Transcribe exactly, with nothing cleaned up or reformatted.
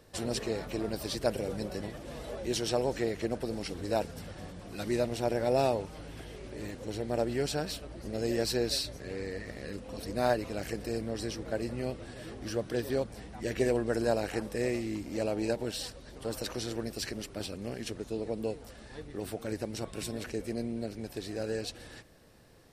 Personas que, que lo necesitan realmente, ¿no? Y eso es algo que, que no podemos olvidar. La vida nos ha regalado eh, cosas maravillosas. Una de ellas es eh, el cocinar y que la gente nos dé su cariño y su aprecio, y hay que devolverle a la gente y, y a la vida pues todas estas cosas bonitas que nos pasan, ¿no? Y sobre todo cuando lo focalizamos a personas que tienen unas necesidades